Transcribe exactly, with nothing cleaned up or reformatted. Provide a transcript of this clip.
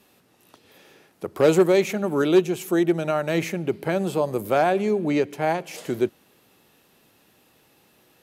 The preservation of religious freedom in our nation depends on the value we attach to the